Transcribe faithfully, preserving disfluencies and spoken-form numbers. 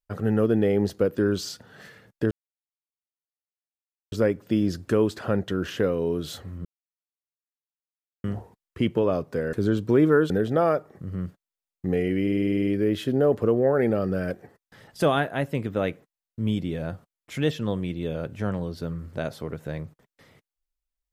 I'm not going to know the names, but there's there's like these ghost hunter shows. Mm-hmm. People out there, because there's believers and there's not. Mm-hmm. Maybe they should know. Put a warning on that. So I, I think of like media, traditional media, journalism, that sort of thing.